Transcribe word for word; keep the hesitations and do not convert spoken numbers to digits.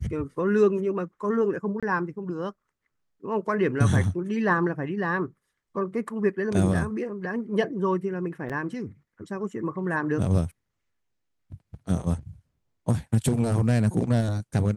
có lương nhưng mà có lương lại không muốn làm thì không được, đúng không? Quan điểm là phải đi làm là phải đi làm, còn cái công việc đấy là mình đã biết đã nhận rồi thì là mình phải làm chứ, làm sao có chuyện mà không làm được. À, vâng. À, vâng. Ôi, nói chung là hôm nay là cũng là cảm ơn